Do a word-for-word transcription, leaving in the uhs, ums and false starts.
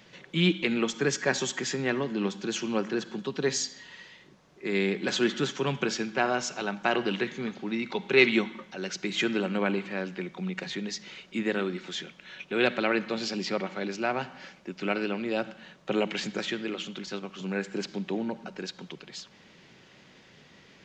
Y en los tres casos que señalo, de los tres punto uno al tres punto tres, eh, las solicitudes fueron presentadas al amparo del régimen jurídico previo a la expedición de la nueva Ley Federal de Telecomunicaciones y de Radiodifusión. Le doy la palabra entonces al licenciado Rafael Eslava, titular de la unidad, para la presentación de los asuntos listados bajo los numerales tres punto uno a tres punto tres.